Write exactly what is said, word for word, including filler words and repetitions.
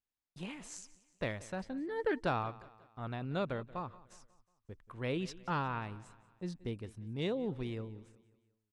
Yes, there sat another dog on another box, with great eyes as big as mill wheels.